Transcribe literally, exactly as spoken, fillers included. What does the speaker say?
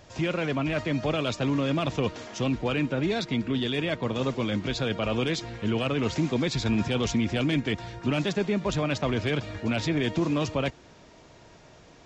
Cierre de manera temporal hasta el uno de marzo. Son cuarenta días que incluye el E R E acordado con la empresa de paradores en lugar de los cinco meses anunciados inicialmente. Durante este tiempo se van a establecer una serie de turnos para